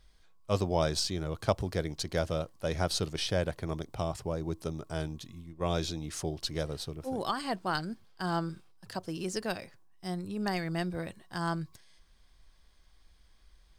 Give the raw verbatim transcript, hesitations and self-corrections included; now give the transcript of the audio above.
Otherwise, you know, a couple getting together, they have sort of a shared economic pathway with them, and you rise and you fall together, sort of thing. Oh, I had one um, a couple of years ago, and you may remember it. Um,